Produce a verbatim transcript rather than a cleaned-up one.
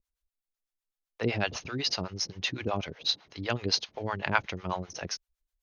They had three sons and two daughters, the youngest born after Malin's exile.